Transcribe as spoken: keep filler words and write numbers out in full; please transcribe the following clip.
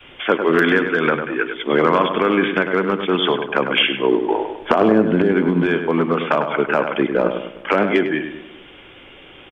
საკვირველია ნელანდიას, მაგრამ ავსტრალიის ნაკრებმა წელს ორი თამაში მოუგო. ძალიან ძლიერი გუნდი ეყოლება სამხრეთ აფრიკას. ფრანგების